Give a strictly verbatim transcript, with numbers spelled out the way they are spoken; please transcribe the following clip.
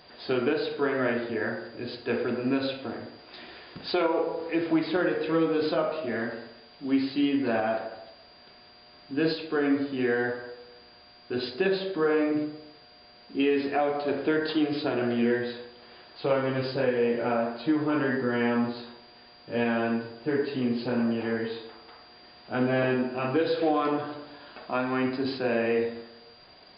So this spring right here is stiffer than this spring. So if we sort of throw this up here, we see that this spring here, the stiff spring is out to thirteen centimeters. So I'm going to say uh, two hundred grams and thirteen centimeters. And then on this one, I'm going to say